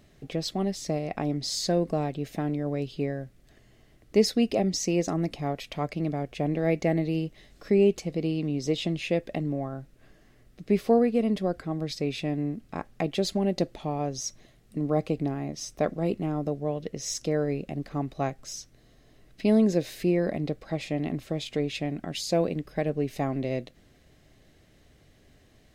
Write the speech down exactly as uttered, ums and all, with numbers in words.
I just want to say I am so glad you found your way here. This week, M C is on the couch talking about gender identity, creativity, musicianship, and more. But before we get into our conversation, I, I just wanted to pause and recognize that right now the world is scary and complex. Feelings of fear and depression and frustration are so incredibly founded.